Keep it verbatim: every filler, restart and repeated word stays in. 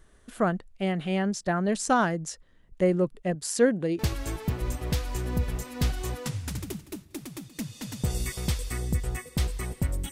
front and hands down their sides. They looked absurdly